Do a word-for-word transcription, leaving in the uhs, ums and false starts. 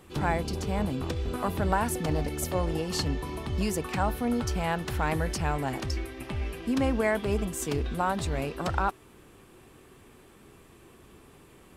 prior to tanning, or for last-minute exfoliation, use a California Tan Primer Towelette. You may wear a bathing suit, lingerie, or